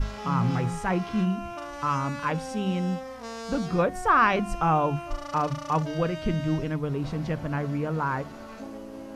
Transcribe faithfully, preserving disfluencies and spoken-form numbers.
um, my psyche. Um, I've seen the good sides of, of, of what it can do in a relationship, and I realized